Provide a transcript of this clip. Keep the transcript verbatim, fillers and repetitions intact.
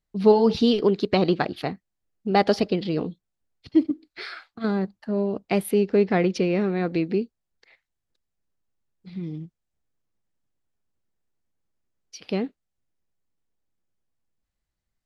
वो ही उनकी पहली वाइफ है। मैं तो सेकेंडरी हूँ। हाँ, तो ऐसे ही कोई गाड़ी चाहिए हमें अभी भी। हम्म। ठीक है।